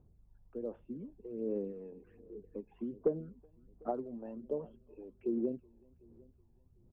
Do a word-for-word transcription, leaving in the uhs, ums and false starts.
pero sí eh, existen argumentos eh, que identifican